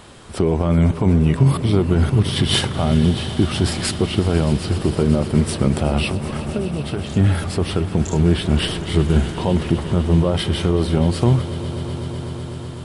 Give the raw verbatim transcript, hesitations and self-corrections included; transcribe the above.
tytułowanym pomniku, żeby uczcić pamięć tych wszystkich spoczywających tutaj na tym cmentarzu, a jednocześnie za wszelką pomyślność, żeby konflikt na Donbasie się rozwiązał.